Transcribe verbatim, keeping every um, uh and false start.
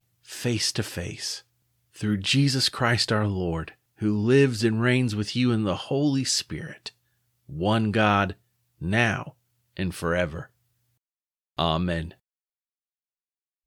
face to face, through Jesus Christ our Lord, who lives and reigns with you in the Holy Spirit, one God, now and forever. Amen.